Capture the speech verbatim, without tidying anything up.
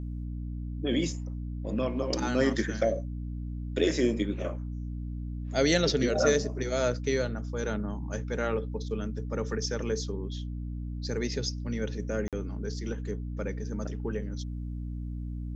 No he visto, o no, no, ah, no, no identificado. Precio identificado. Habían las universidades privadas que iban afuera, ¿no? A esperar a los postulantes para ofrecerles sus servicios universitarios, ¿no? Decirles que para que se matriculen en eso.